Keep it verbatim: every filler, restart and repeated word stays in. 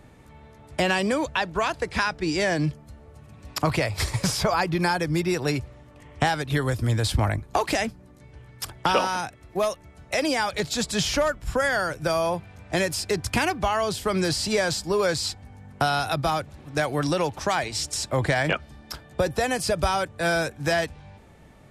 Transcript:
And I knew I brought the copy in. Okay, so I do not immediately have it here with me this morning. Okay. Uh, well, anyhow, it's just a short prayer, though, and it's it kind of borrows from the C S Lewis uh, about that we're little Christs, okay? Yep. But then it's about uh, that